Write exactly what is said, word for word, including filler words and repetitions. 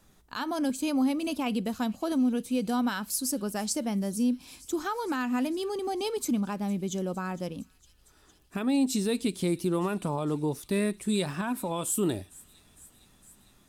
اما نکته مهم اینه که اگه بخوایم خودمون رو توی دام افسوس گذشته بندازیم، تو همون مرحله میمونیم و نمیتونیم قدمی به جلو برداریم. همه این چیزایی که کیتی رومن تا حالا گفته توی حرف آسونه.